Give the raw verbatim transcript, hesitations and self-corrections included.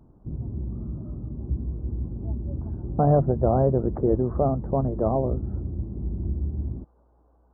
I have the guide of a kid who found twenty dollars.